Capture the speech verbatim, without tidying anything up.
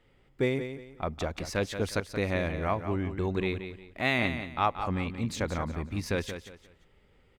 पे आप जाके सर्च कर सकते हैं राहुल डोगरे, एंड आप हमें इंस्टाग्राम पे भी सर्च